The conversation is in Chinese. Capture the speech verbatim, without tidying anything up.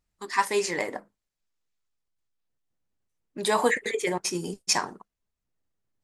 喝咖啡之类的。你觉得会受这些东西影响吗？